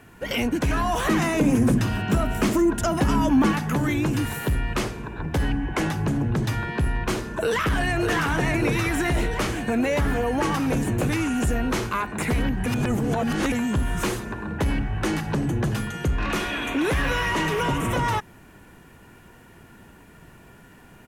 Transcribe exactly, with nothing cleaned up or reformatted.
In your hands, the fruit of all my grief. Lying down ain't easy, and everyone needs pleasing. I can't give one please. Living no fun.